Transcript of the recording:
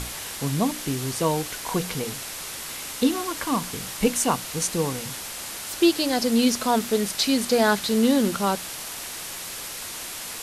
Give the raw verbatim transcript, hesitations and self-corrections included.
will not be resolved quickly. Emma McCarthy picks up the story. Speaking at a news conference Tuesday afternoon, Carter